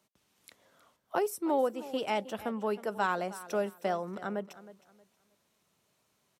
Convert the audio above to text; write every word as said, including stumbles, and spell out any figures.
Oes modd i chi edrych yn fwy gofalus drwy'r ffilm am y...